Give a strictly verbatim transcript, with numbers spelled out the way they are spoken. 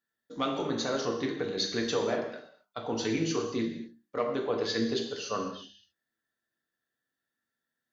van començar a sortir per l'escletxa oberta, aconseguint sortir prop de quatre-centes persones.